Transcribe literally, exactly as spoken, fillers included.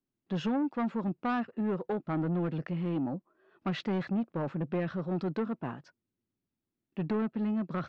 De zon kwam voor een paar uur op aan de noordelijke hemel, maar steeg niet boven de bergen rond het dorp uit. De dorpelingen brachten